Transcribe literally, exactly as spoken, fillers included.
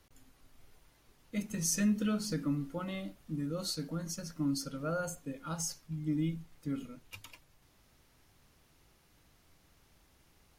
Este centro se compone de dos secuencias conservadas de Asp-Gri-Tr.